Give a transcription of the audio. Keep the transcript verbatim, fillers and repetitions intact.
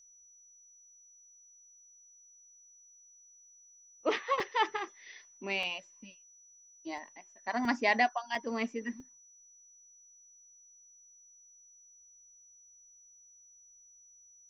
Messi. Ya, eh, sekarang masih ada apa enggak tuh Messi tuh?